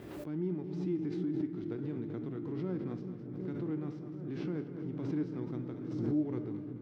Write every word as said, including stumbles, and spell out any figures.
помимо всей этой суеты каждодневной, которая окружает нас, и которая нас лишает непосредственного контакта с городом,